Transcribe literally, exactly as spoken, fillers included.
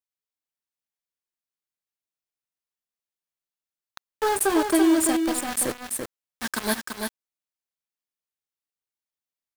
そう、わかります、わかります。仲間、仲間。